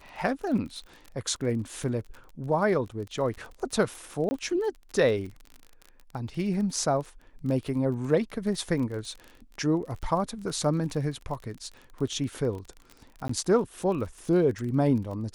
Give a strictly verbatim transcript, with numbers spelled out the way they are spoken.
heavens!" exclaimed Philip, wild with joy. "What a fortunate day!" And he himself, making a rake of his fingers, drew a part of the sum into his pockets, which he filled, and still full a third remained on the